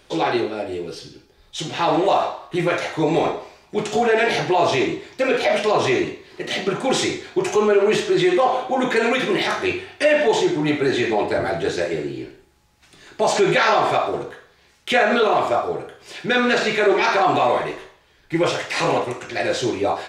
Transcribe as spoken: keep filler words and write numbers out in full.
صلى الله عليه وآله وسلم. سبحان الله كيف تحكمون وتقول انا نحب لاجيري، انت ما تحبش لاجيري، تحب الكرسي وتقول ما نوليش بريزيدون ولو كان وليت من حقي، امبوسيبل تولي بريزيدون تاع مع الجزائريين. باسكو كاع راهم فاقولك، كامل راهم فاقولك، ميم الناس اللي كانوا معاك راهم داروا عليك. كيفاش راك تحرك في القتل على سوريا،